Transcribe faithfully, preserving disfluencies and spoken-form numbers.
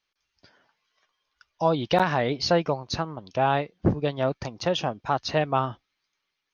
我依家喺西貢親民街，附近有停車場泊車嗎